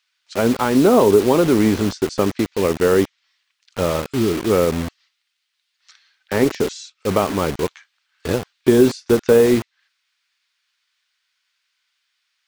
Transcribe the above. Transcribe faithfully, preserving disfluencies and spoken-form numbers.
And I know that one of the reasons that some people are very uh, um, anxious about my book yeah. is that they